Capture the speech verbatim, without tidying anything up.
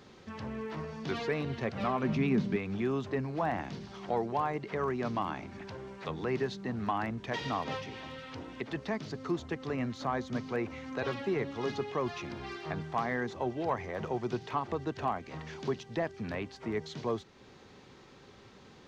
The same technology is being used in W A N, or Wide Area Mine, the latest in mine technology. It detects acoustically and seismically that a vehicle is approaching and fires a warhead over the top of the target, which detonates the explosive.